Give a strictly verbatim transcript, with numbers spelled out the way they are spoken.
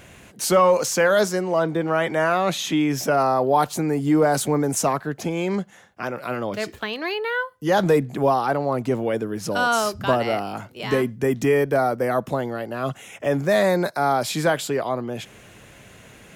So Sarah's in London right now. She's uh, watching the U S women's soccer team. I don't. I don't know what they're she, playing right now. Yeah, they. Well, I don't want to give away the results. Oh, got but, it. Uh, yeah. They they did. Uh, they are playing right now. And then uh, she's actually on a mission.